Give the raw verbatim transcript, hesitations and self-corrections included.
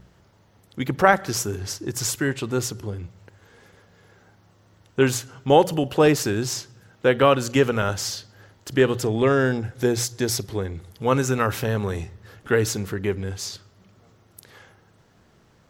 We can practice this. It's a spiritual discipline. There's multiple places that God has given us to be able to learn this discipline. One is in our family, grace and forgiveness.